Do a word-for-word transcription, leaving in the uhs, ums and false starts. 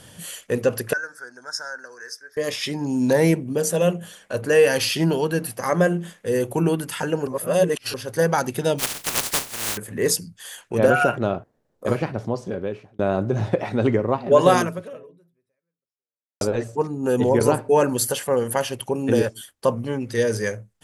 انت بتتكلم في ان مثلا لو الاسم فيه عشرين نايب مثلا، هتلاقي عشرين اوديت اتعمل، اه، كل اوديت حل موافقه، لكن مش هتلاقي بعد كده في الاسم. يا وده باشا احنا يا باشا اه. احنا في مصر يا باشا، احنا عندنا احنا الجراح يا والله باشا على فكره الاوديت بس. يكون موظف الجراح جوه المستشفى، ما ينفعش تكون ال- طبيب امتياز يعني.